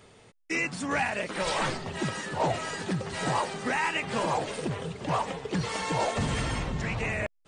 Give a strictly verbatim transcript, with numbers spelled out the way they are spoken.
It's radical. Radical. Drink it.